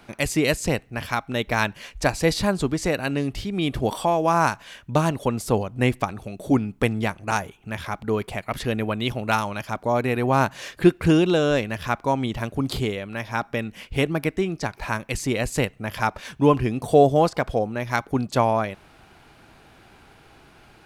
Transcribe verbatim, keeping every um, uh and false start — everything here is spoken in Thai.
เอส ซี เอส เสร็จนะครับในการจัดเซสชั่นสุดพิเศษอันนึงที่มีหัวข้อว่าบ้านคนโสดในฝันของคุณเป็นอย่างไรนะครับโดยแขกรับเชิญในวันนี้ของเรานะครับก็เรียกได้ว่าคลึกคลื้นเลยนะครับก็มีทั้งคุณเขมนะครับเป็น Head Marketing จากทาง เอส ซี เอส เสร็จนะครับรวมถึงโคโฮสต์กับผมนะครับคุณจอย